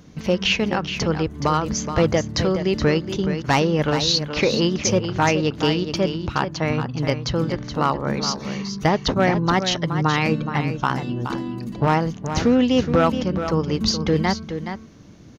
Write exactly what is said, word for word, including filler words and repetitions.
Infection of tulip bulbs by the tulip-breaking virus created variegated pattern in the tulip flowers that were much admired and valued, while truly broken tulips do not